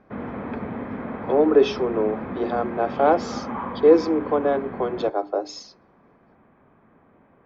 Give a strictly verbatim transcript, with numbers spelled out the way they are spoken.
عمرشونو بی هم نفس کز میکنن کنج قفس.